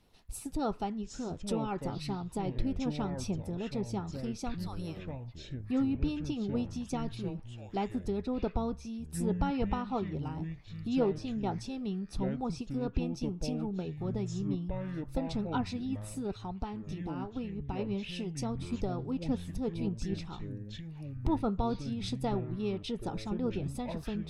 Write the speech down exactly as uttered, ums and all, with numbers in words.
斯特凡尼克周二早上在推特上谴责了这项黑箱作业。由于边境危机加剧，来自德州的包机自八月八号以来，已有近两千名从墨西哥边境进入美国的移民，分成二十一次航班抵达位于白原市郊区的威彻斯特郡机场。部分包机是在午夜至早上六点三十分